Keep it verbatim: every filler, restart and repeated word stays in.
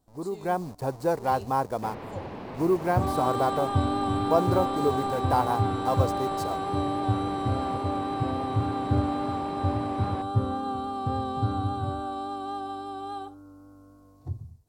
गुरुग्राम झज्जर राजमार्गमा गुरुग्राम सहरबाट पन्ध्र किलोमिटर टाढा अवस्थित छ।